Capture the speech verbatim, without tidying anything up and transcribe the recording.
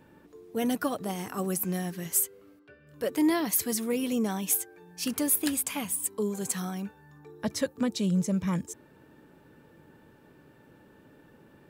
When I got there, I was nervous. But the nurse was really nice. She does these tests all the time. I took my jeans and pants